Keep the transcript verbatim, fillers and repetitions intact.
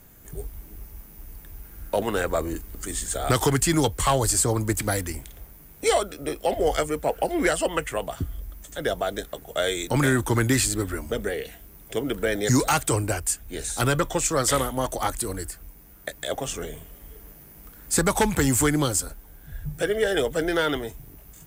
omo na eba be face na committee no power say omo beti by den yo omo every power omo we are so much rubber and they about omo the recommendations be brem be to the brain you act on that yes and ebe kosoro and sana ma act on it e kosoro se be company for any man sir pedi me any open na na me